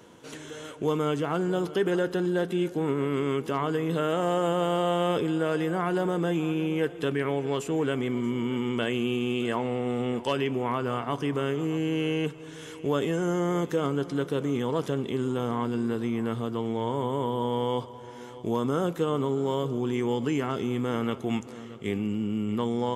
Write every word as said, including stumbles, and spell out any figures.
وما جعلنا القبلة التي كنت عليها إلا لنعلم من يتبع الرسول ممن ينقلب على عقبيه وإن كانت لكبيرة إلا على الذين هدى الله وما كان الله ليضيع إيمانكم إن الله